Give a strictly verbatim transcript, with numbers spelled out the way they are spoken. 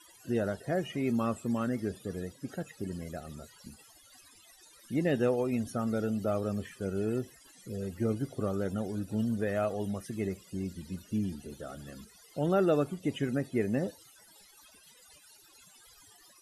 duyarak her şeyi masumane göstererek birkaç kelimeyle anlattım. Yine de o insanların davranışları e, görgü kurallarına uygun veya olması gerektiği gibi değil dedi annem. Onlarla vakit geçirmek yerine